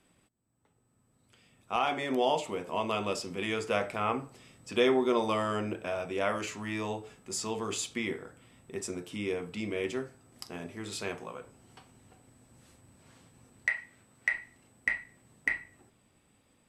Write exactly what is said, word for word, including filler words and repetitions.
Hi, I'm Ian Walsh with online lesson videos dot com. Today we're going to learn uh, the Irish reel, the Silver Spear. It's in the key of D major, and here's a sample of it.